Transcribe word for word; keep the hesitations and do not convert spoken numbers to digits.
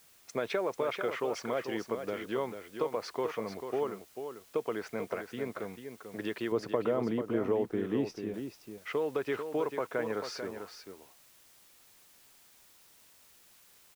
Сначала Пашка шел с матерью под дождем, то по скошенному полю, то по лесным тропинкам, где к его сапогам липли желтые листья, шел до тех пор, пока не рассвело.